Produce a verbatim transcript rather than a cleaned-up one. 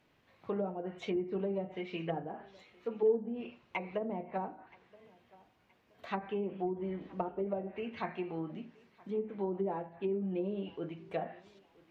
হলো আমাদের ছেড়ে চলে গেছে সেই দাদা। তো বৌদি একদম একা থাকে, বৌদির বাপের বাড়িতেই থাকে বৌদি, যেহেতু বৌদির আর কেউ নেই ওদিককার।